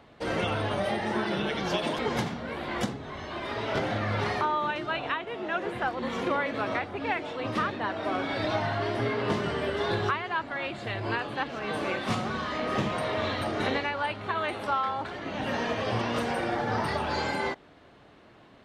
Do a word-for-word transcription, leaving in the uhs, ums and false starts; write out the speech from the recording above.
Oh, I like, I didn't notice that little storybook. I think I actually had that book. I had Operation, that's definitely a staple. And then I like how it's all